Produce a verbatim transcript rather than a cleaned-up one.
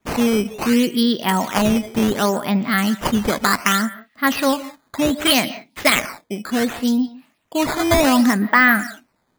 是 G E L A C O N I 七九八八，他说推荐赞五颗星，故事内容很棒，